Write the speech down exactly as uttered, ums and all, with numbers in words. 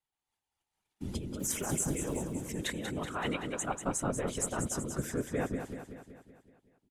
Die Nutzpflanzenführung filtrieren und reinigen das Abwasser, welches dann zugeführt wird.